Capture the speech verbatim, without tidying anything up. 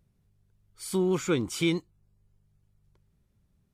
苏舜钦。